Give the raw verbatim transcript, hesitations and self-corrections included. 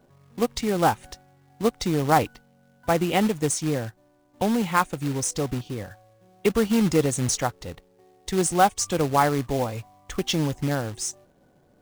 Look to your left. Look to your right. By the end of this year, only half of you will still be here." Ibrahim did as instructed. To his left stood a wiry boy, twitching with nerves.